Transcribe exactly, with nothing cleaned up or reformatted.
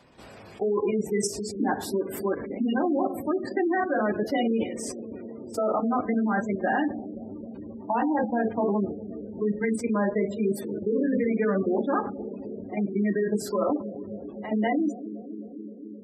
Or is this just an absolute fluke? And you know what? Flukes can happen over ten years. So I'm not minimising that. I have no problem with rinsing my veggies with a little bit of vinegar and water and giving a bit of a swirl. And that is